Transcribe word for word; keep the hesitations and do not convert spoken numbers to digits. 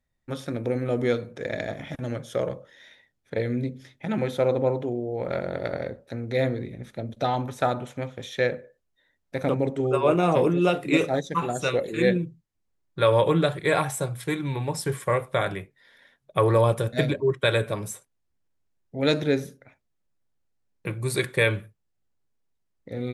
مثلا ابراهيم الابيض، آه، حين ميسره، فاهمني؟ حين ميسره ده برضو آه، كان جامد يعني، كان بتاع عمرو سعد واسماعيل خشاب. ده كان طب برضو لو انا كان هقول قصة لك ناس ايه عايشة في احسن العشوائيات. فيلم لو هقول لك ايه احسن فيلم مصري اتفرجت عليه، او لو هترتب لي آه، اول ثلاثة مثلا. ولاد رزق. الجزء الكام؟